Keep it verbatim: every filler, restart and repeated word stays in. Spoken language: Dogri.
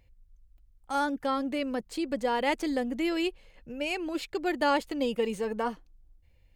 हांगकांग दे मच्छी बजारै च लंघदे होई में मुश्क बर्दाश्त नेईं करी सकदा।